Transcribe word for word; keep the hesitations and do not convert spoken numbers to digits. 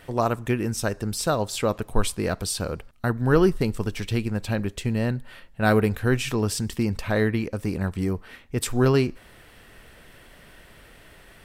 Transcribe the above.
a lot of good insight themselves throughout the course of the episode. I'm really thankful that you're taking the time to tune in, and I would encourage you to listen to the entirety of the interview. It's really